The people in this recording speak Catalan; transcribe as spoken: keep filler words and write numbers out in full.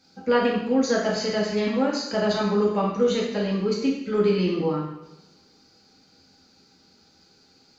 Pla d'impuls de terceres llengües que desenvolupa un projecte lingüístic plurilingüe.